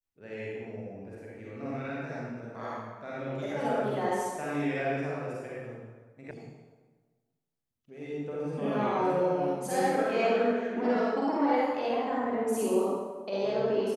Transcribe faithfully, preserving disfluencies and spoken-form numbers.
de como despectivos. No, no eran tan, tan, tan loquitas, tan, loquitas. tan liberales al respecto. En cambio, eh, entonces no, a mí me parece No, como ¿sabes muy por qué? Porque, bueno, tú como eras, eras tan permisivo, ella lo que hizo